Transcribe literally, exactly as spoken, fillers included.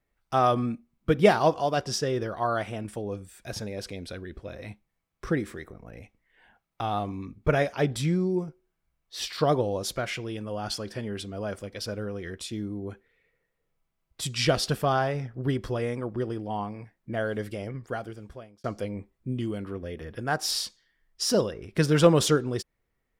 Um, but yeah, all, all that to say, there are a handful of S N E S games I replay pretty frequently. Um, but I, I do struggle, especially in the last like ten years of my life, like I said earlier, to to justify replaying a really long narrative game rather than playing something new and related. And that's silly, because there's almost certainly